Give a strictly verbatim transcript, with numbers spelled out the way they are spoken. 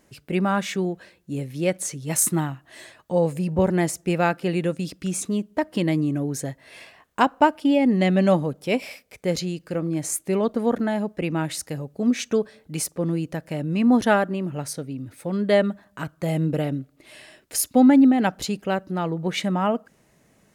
primášů je věc jasná. O výborné zpěváky lidových písní taky není nouze. A pak je nemnoho těch, kteří kromě stylotvorného primášského kumštu disponují také mimořádným hlasovým fondem a témbrem. Vzpomeňme například na Luboše Málka.